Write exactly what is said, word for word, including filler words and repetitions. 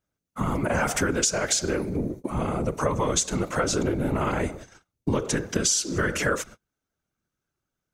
Um, after this accident, uh, the provost and the president and I looked at this very carefully.